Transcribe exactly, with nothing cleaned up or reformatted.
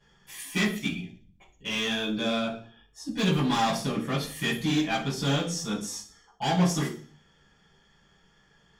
fifty. And uh, it's a bit of a milestone for us. fifty episodes. That's almost a...